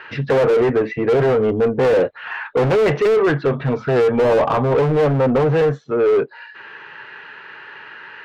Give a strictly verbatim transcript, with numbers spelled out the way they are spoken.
십자가 내리듯이 이런 어려움이 있는데, 언어의 제입을 좀 평소에 뭐 아무 의미 없는 논센스